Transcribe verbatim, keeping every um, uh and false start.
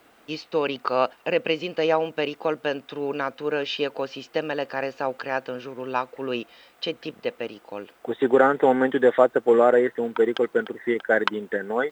istorică. Reprezintă ea un pericol pentru natură și ecosistemele care s-au creat în jurul lacului? Ce tip de pericol? Cu siguranță, în momentul de față, poluarea este un pericol pentru fiecare dintre noi.